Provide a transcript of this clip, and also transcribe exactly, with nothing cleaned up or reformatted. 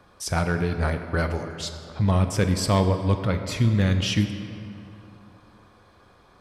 Saturday night revelers. Hamad said he saw what looked like two men shoot